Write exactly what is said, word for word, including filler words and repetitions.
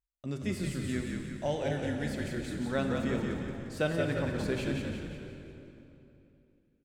On the thesis review, all interview researchers from around the field center the conversation